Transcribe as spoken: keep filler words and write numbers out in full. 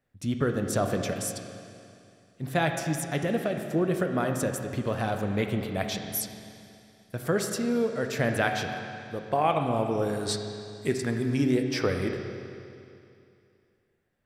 deeper than self-interest. In fact, he's identified four different mindsets that people have when making connections. The first two are transactional. The bottom level is it's an immediate trade.